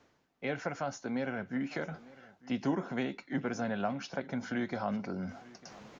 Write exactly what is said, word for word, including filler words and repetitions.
Er verfasste mehrere Bücher, die durchweg über seine Langstreckenflüge handeln.